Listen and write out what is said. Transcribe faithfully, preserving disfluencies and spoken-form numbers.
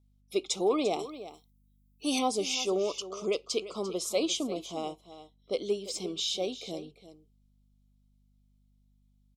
Victoria. He has a short, cryptic conversation with her that leaves him shaken.